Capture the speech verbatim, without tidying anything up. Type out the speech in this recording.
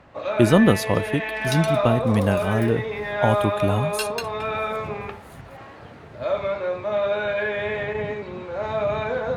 Besonders häufig sind die beiden Minerale Orthoklas